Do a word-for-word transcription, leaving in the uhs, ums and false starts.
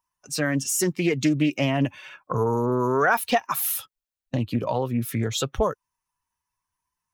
Concerns, Cynthia Doobie, and Raf Calf. Thank you to all of you for your support.